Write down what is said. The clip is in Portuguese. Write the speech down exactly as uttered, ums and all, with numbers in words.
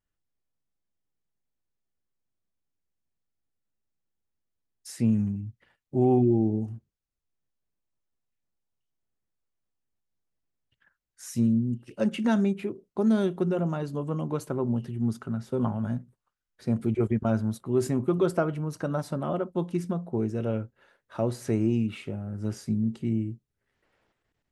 Sim. O... Sim. Antigamente, eu- quando eu, quando eu era mais novo, eu não gostava muito de música nacional, né? Sempre fui de ouvir mais música. Assim, o que eu gostava de música nacional era pouquíssima coisa. Era Raul Seixas, assim, que...